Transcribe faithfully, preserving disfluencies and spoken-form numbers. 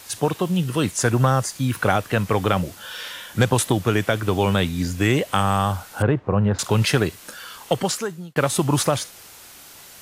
Sportovník dvojic sedmnáctí v krátkém programu. Nepostoupili tak do volné jízdy a hry pro ně skončily. O poslední krasobruslař